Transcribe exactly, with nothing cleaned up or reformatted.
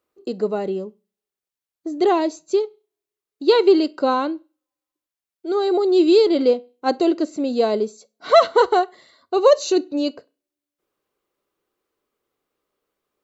и говорил: «Здрасте, я великан». Но ему не верили, а только смеялись. «Ха-ха-ха, вот шутник».